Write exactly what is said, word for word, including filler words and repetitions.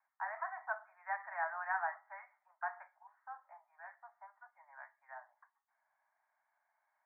Además de su actividad creadora, Balcells imparte cursos en diversos centros y universidades.